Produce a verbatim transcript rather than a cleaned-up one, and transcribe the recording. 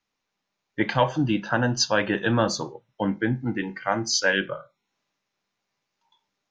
Wir kaufen die Tannenzweige immer so und binden den Kranz selber.